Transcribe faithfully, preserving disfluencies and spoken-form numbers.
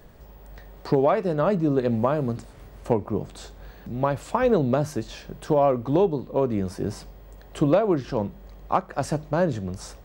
Provide an ideal environment for growth. My final message to our global audience is to leverage on A K Asset Management's